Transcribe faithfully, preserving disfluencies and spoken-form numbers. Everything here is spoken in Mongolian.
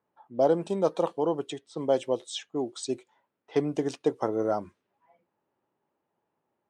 Баримтын доторх буруу бичигдсэн байж болзошгүй үгсийг тэмдэглэдэг программ.